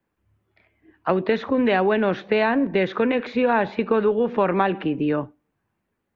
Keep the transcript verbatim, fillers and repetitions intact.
Hauteskunde hauen ostean deskonexioa hasiko dugu formalki, dio.